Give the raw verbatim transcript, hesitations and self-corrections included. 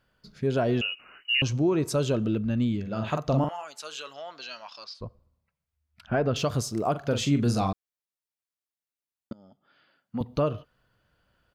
في يرجع يجي مجبور يتسجل باللبنانية لأن حتى ما معه يتسجل هون بجامعة خاصة. هيدا الشخص الأكتر شيء بزعل، مضطر